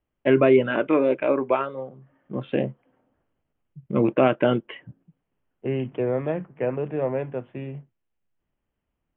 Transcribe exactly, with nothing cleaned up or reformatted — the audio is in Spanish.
El vallenato de acá urbano, no sé, me gusta bastante. ¿Y qué me andas escuchando últimamente así?